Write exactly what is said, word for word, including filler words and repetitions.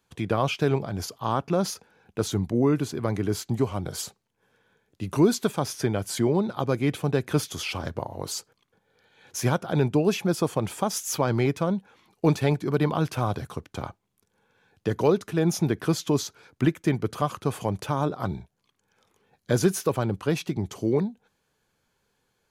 die Darstellung eines Adlers, das Symbol des Evangelisten Johannes. Die größte Faszination aber geht von der Christusscheibe aus. Sie hat einen Durchmesser von fast zwei Metern und hängt über dem Altar der Krypta. Der goldglänzende Christus blickt den Betrachter frontal an. Er sitzt auf einem prächtigen Thron.